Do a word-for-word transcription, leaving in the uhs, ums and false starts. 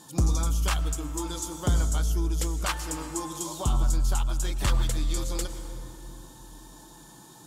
Smooth, I'm strapped with the rulers, surrounded by shooters with rocks and the rulers with wobbles and choppers. They can't wait to use them.